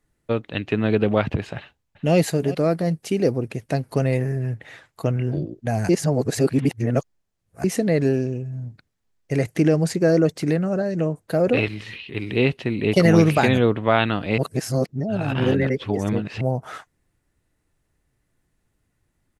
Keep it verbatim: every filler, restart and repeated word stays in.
entiendo que te pueda estresar. No, y sobre todo acá en Chile, porque están con el, con Uh, la, eso, como que se ¿no? Dicen el, el estilo de música de los chilenos ahora, de los cabros, el, el este, el- eh, como género el urbano. género urbano es. Como que son, no, no, Ah, no, su es weón, sí. como